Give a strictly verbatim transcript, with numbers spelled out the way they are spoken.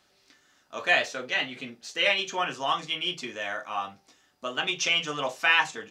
Okay, so again, you can stay on each one as long as you need to there, um, but let me change a little faster